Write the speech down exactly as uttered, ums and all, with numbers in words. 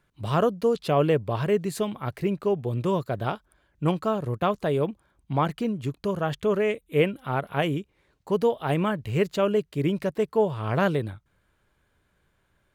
ᱵᱷᱟᱨᱚᱛ ᱫᱚ ᱪᱟᱣᱞᱮ ᱵᱟᱦᱨᱮ ᱫᱤᱥᱚᱢ ᱟᱠᱷᱨᱤᱧ ᱠᱚ ᱵᱚᱱᱫᱚ ᱟᱠᱟᱫᱟ ᱱᱚᱝᱠᱟ ᱨᱚᱴᱟᱣ ᱛᱟᱭᱚᱢ ᱢᱟᱨᱠᱤᱱ ᱡᱩᱠᱛᱚᱨᱟᱥᱴᱨᱚ ᱨᱮ ᱮᱱ ᱟᱨ ᱟᱭ ᱠᱚᱫᱚ ᱟᱭᱢᱟ ᱰᱷᱮᱨ ᱪᱟᱣᱞᱮ ᱠᱤᱨᱤᱧ ᱠᱟᱛᱮ ᱠᱚ ᱦᱟᱦᱟᱲᱟ ᱞᱮᱱᱟ ᱾